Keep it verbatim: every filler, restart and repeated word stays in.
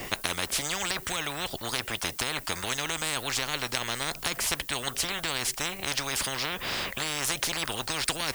À Matignon, les poids lourds ou réputés tels comme Bruno Le Maire ou Gérald Darmanin accepteront-ils de rester et de jouer franc jeu? Les équilibres gauche-droite